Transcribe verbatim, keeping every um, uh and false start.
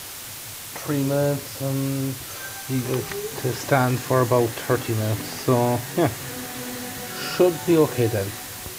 three minutes and leave it to stand for about thirty minutes, so yeah, should be okay then.